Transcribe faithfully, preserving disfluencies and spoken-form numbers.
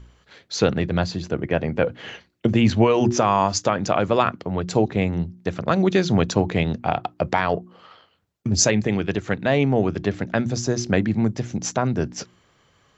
certainly the message that we're getting, that these worlds are starting to overlap, and we're talking different languages, and we're talking uh, about the same thing with a different name or with a different emphasis, maybe even with different standards.